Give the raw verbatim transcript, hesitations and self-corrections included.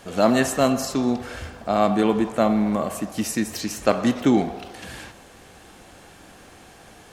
zaměstnanců a bylo by tam asi tisíc tři sta bytů.